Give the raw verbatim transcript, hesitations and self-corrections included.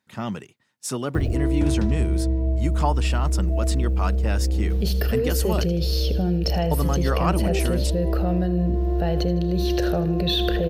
Comedy, celebrity interviews or news, you call the shots on what's in your podcast queue. Ich grüße and guess what? dich und heiße dich ganz herzlich willkommen bei den Lichtraumgesprächen.